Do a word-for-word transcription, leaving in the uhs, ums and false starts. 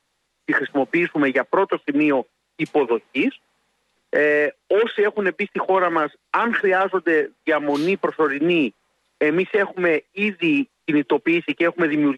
τη χρησιμοποιήσουμε για πρώτο σημείο υποδοχής. Ε, όσοι έχουν μπει στη χώρα μας, αν χρειάζονται διαμονή προσωρινή, εμείς έχουμε ήδη κινητοποιήσει και έχουμε δημιουργήσει